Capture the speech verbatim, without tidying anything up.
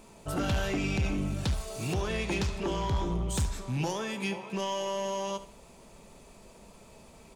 Мой гипноз, мой гипноз.